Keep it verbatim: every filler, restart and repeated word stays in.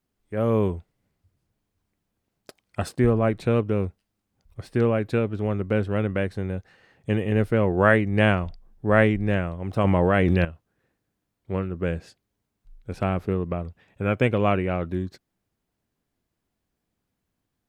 Yo, I still like Chubb though. I still like Chubb as one of the best running backs in the in the N F L right now. Right now. I'm talking about right now. One of the best. That's how I feel about him. And I think a lot of y'all do.